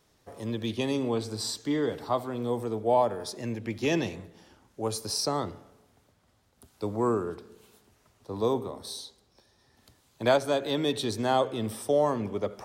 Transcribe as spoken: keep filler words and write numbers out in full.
In the beginning was the Spirit hovering over the waters. In the beginning was the Son, the Word, the Logos. And as that image is now informed with a